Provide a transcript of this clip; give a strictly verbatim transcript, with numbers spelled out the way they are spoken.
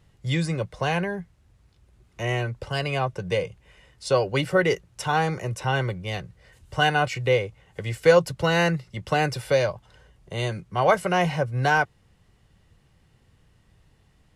using a planner and planning out the day. So we've heard it time and time again. Plan out your day. If you fail to plan, you plan to fail. And my wife and I have not